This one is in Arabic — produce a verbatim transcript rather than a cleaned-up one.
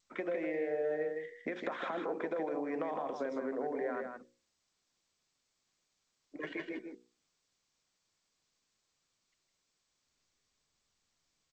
كده ي- يفتح حلقه كده وينهر زي ما بنقول يعني. لكن